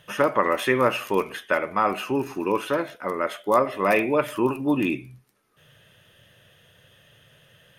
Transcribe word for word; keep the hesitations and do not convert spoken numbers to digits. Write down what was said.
Famosa per les seves fonts termals sulfuroses en les quals l'aigua surt bullint.